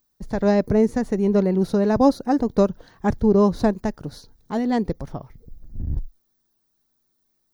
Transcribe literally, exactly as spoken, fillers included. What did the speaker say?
esta rueda de prensa cediéndole el uso de la voz al doctor Arturo Santa Cruz. Adelante, por favor.